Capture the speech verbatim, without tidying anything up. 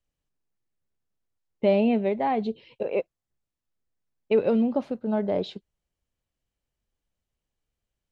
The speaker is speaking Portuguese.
Tem, é verdade. Eu, eu, eu, eu nunca fui pro Nordeste.